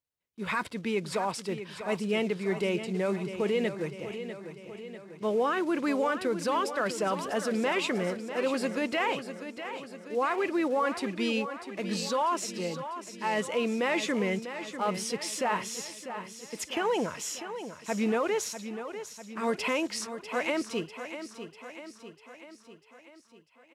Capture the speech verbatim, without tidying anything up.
You have to be exhausted by the end of your day to know you put in a good day. But why would we want to exhaust ourselves as a measurement that it was a good day? Why would we want to be exhausted as a measurement of success? It's killing us. Have you noticed? Our tanks are empty.